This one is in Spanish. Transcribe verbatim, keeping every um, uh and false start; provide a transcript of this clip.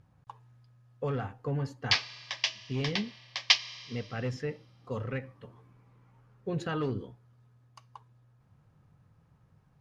Hola, ¿cómo está? Bien, me parece correcto. Un saludo.